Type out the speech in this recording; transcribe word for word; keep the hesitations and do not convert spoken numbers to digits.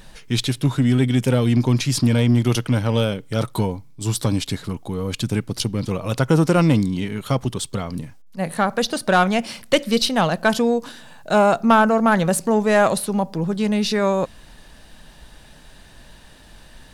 Ještě v tu chvíli, kdy teda jim končí směna, jim někdo řekne, hele, Jarko, zůstaň ještě chvilku, jo, ještě tady potřebujeme tohle. Ale takhle to teda není, chápu to správně. Ne, chápeš to správně. Teď většina lékařů uh, má normálně ve smlouvě osm a půl hodiny, že jo.